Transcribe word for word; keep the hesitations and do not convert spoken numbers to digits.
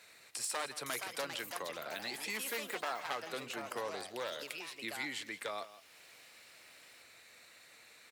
decided to make a dungeon crawler. And if you think about how dungeon crawlers work, you've usually got